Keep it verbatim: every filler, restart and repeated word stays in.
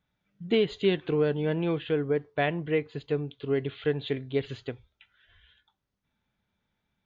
They steered through an unusual wet band brake system through a differential gear system.